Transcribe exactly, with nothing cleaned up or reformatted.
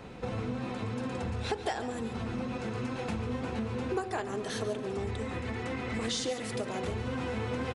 حتى أماني ما كان عنده خبر بالموضوع، وهالشي عرفته بعدين.